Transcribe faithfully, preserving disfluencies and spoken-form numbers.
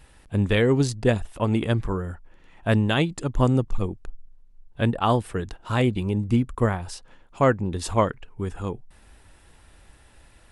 And there was death on the emperor, and night upon the pope. And Alfred, hiding in deep grass, hardened his heart with hope.